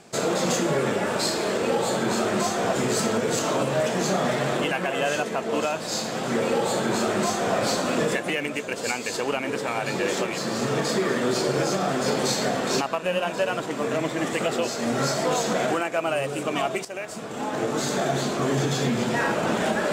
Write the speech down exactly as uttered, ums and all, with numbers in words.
Y la calidad de las capturas sencillamente impresionante, seguramente será una lente de Sony. En la parte delantera nos encontramos en este caso una cámara de cinco megapíxeles